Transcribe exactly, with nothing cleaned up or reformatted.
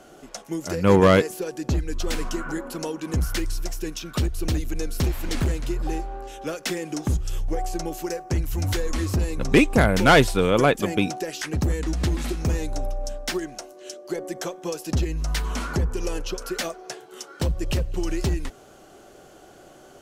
I know, right? Inside the gym, they're trying to get ripped. I'm holding them sticks with extension clips. I'm leaving them stiff and the grain get lit like candles. Wax them off with that bang from various angles. The beat kind of nice though. I like the beat. Dashing the grand all bruised and mangled. Grim. Grab the cup, pass the gin. Grab the line, chopped it up. Pop the cap, poured it in.